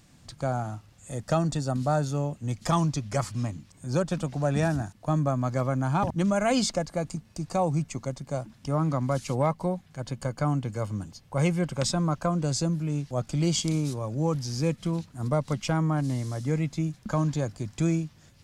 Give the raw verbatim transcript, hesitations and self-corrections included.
katika eh, counties ambazo ni county government. Zote tukubaliana kwamba magavana hao ni marais katika kikao hicho, katika kiwango ambacho wako katika county government. Kwa hivyo tukasema county assembly, wakilishi wa wards zetu ambapo chama ni majority, county ya Kitui